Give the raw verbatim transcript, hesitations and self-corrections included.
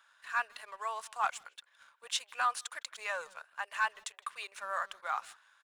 handed him a roll of parchment, which he glanced critically over and handed to the Queen for her autograph.